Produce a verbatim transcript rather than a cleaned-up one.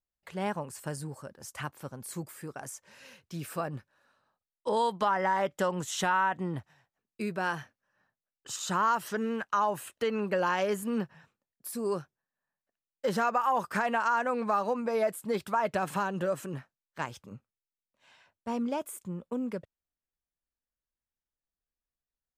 Klärungsversuche des tapferen Zugführers, die von Oberleitungsschaden über Schafen auf den Gleisen zu »Ich habe auch keine Ahnung, warum wir jetzt nicht weiterfahren dürfen«, reichten. Beim letzten unge